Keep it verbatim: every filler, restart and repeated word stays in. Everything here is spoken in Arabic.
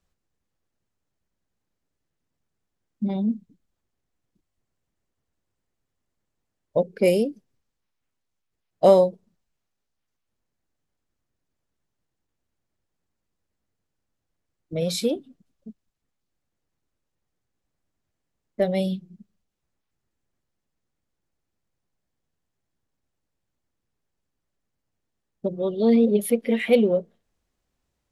مم. اوكي. اه. ماشي. تمام. طب والله هي فكرة حلوة.